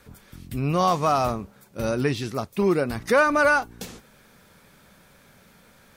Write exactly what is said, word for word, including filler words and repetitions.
nova uh, legislatura na Câmara.